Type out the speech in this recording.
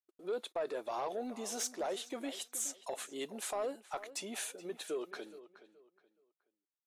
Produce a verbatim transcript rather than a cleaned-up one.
wird bei der Wahrung dieses Gleichgewichts auf jeden Fall aktiv mitwirken.